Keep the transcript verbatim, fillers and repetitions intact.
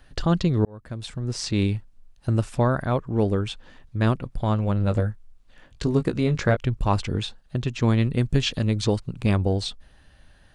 taunting roar comes from the sea, and the far-out rollers mount upon one another, to look at the entrapped impostors, and to join in impish and exultant gambols.